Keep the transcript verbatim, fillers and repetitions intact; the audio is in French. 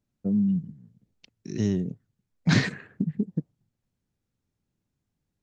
Euh, et